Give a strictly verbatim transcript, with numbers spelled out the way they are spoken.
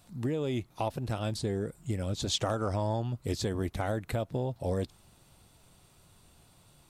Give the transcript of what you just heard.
really, oftentimes, they're, you know, it's a starter home, it's a retired couple, or it's